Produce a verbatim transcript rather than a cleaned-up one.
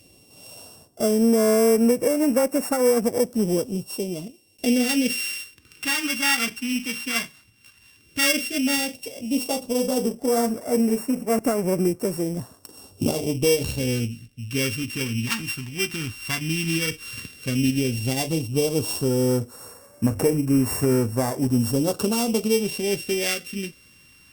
En uh, met een wetten zou even op je hoort niet zingen. En dan is kleine daar tuurtje. Pauze maakt, die staat wel bij de kwam en die ziet wat over mee te zingen. Nou, Robert, daar zit een ganze grote familie, familie Zabelsberg, uh, maar ken je dus uh, waar u den Sängerknabe, glaube ich, vorstellen.